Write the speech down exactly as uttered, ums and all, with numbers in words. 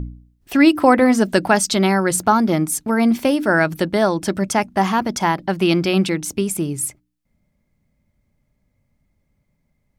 Three-quarters of the questionnaire respondents were in favor of the bill to protect the habitat of the endangered species.